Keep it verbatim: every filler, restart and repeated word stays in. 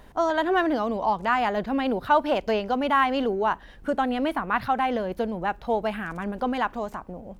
เออแล้วทำไมมันถึงเอาหนูออกได้อะแล้วทำไมหนูเข้าเพจตัวเองก็ไม่ได้ไม่รู้อะคือตอนนี้ไม่สามารถเข้าได้เลยจนหนูแบบโทรไปหามันมันก็ไม่รับโทรศัพท์หนู